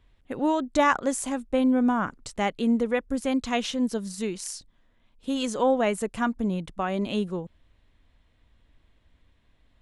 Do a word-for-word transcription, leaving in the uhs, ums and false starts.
It will doubtless have been remarked that in the representations of Zeus, he is always accompanied by an eagle.